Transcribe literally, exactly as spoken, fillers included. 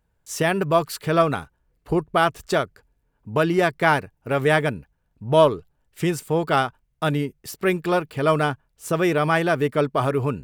Sandbox खेलौना, footpath चक, बलिया car र wagon, बल, फिँजफोका अनि स्प्रिङ्कलर खेलौना सबै रमाइला विकल्पहरू हुन्।